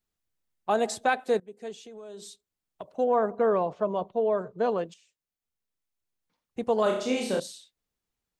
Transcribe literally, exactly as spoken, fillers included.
unexpected because she was a poor girl from a poor village. People like Jesus